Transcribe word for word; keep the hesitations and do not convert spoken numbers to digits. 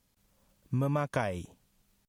memakai